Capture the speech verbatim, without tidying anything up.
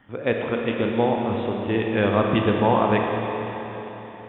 Être également associé rapidement avec